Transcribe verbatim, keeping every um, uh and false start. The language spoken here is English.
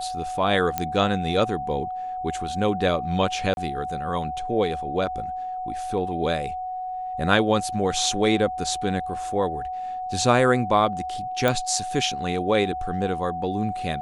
the fire of the gun in the other boat, which was no doubt much heavier than our own toy of a weapon, we filled away, and I once more swayed up the spinnaker forward, desiring Bob to keep just sufficiently away to permit of our balloon canvas